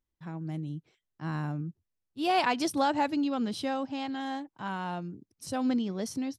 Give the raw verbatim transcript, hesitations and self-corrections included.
how many. Um, yeah, I just love having you on the show, Hannah. Um, so many listeners